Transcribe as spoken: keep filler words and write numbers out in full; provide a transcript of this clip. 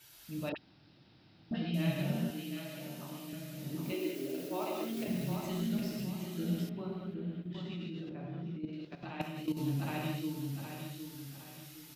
Quer dizer, fora que a gente não se sente tanto quanto quanto para viver, para estar